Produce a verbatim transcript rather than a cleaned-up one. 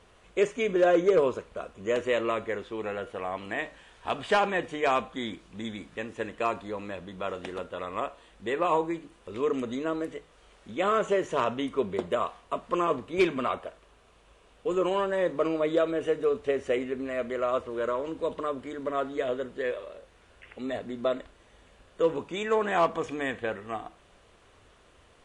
इसकी बजाय ये हो सकता कि जैसे अल्लाह के रसूल अलैहि सलाम ने हबशा में थी आपकी बीवी जिनसे निकाह किया उम्मे हबीबा रज़ी अल्लाह तआला अन्हा, बेवा हो गई, हुजूर मदीना में थे, यहां से सहाबी को भेजा अपना वकील बनाकर। उधर उन्होंने बनु उमैया में से जो थे सईद इब्न अबिलास वगैरह उनको अपना वकील बना दिया हजरत उम्मे हबीबा ने। तो वकीलों ने आपस में फिर ना